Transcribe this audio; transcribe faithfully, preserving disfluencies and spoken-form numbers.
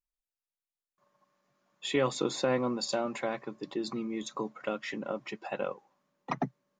She also sang on the soundtrack of the Disney musical production of Geppetto.